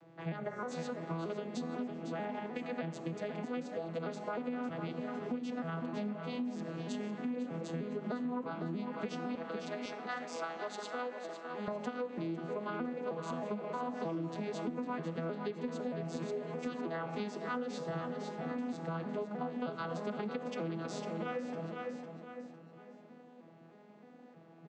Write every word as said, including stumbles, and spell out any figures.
Analysis of the constitution, where big events be taking place, organized by the army, which now in in stage to the normality, visualization, and silence as well. Not only from our reports of our volunteers who provided their lived experiences, even now is Alistair, guide dog Alistair, thank you for joining us.